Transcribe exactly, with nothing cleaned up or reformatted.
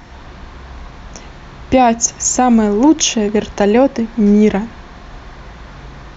пять самые лучшие вертолеты мира